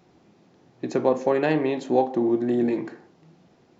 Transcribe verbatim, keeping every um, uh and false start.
It's about forty-nine minutes' walk to Woodleigh LINK.